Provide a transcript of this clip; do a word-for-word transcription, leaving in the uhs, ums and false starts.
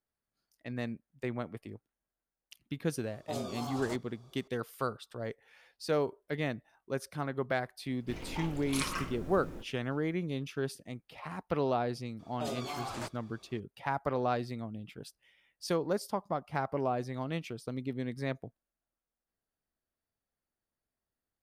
and then they went with you because of that, and, and you were able to get there first, right? So again, let's kind of go back to the two ways to get work. Generating interest and capitalizing on interest is number two. Capitalizing on interest. So let's talk about capitalizing on interest. Let me give you an example.